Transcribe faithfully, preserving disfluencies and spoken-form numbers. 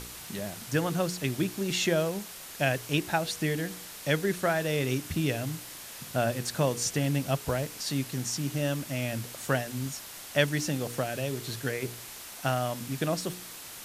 Yeah. Dylan hosts a weekly show at Ape House Theater every Friday at eight p.m. Uh, it's called Standing Upright, so you can see him and friends every single Friday, which is great. Um, you can also